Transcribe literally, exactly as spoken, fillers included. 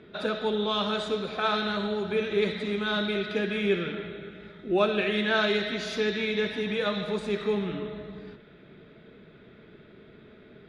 اتقوا الله سبحانه بالاهتمام الكبير والعناية الشديدة بأنفسكم